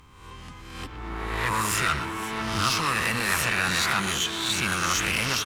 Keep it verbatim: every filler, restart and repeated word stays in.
Evolución. No solo depende de hacer grandes cambios, sino de los pequeños